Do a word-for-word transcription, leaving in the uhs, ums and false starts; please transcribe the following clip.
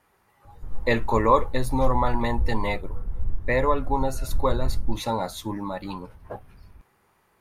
El color es normalmente negro, pero algunas escuelas usan azul marino.